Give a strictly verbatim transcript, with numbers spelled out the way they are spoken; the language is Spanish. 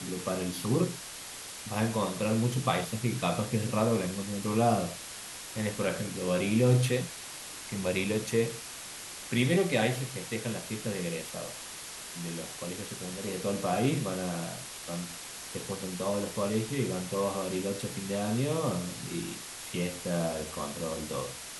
ejemplo, para el sur vas a encontrar mucho paisaje que capaz que es raro que lo encuentres en otro lado. Tienes, por ejemplo, Bariloche, que en Bariloche, primero que ahí se festejan las fiestas de egresados de los colegios secundarios de todo el país, van a, van, se juntan todos los colegios y van todos a Bariloche a fin de año y fiesta, el control, todo.